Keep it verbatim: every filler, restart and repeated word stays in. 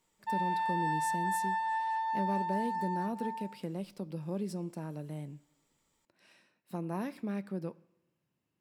rond communicentie en waarbij ik de nadruk heb gelegd op de horizontale lijn. Vandaag maken we de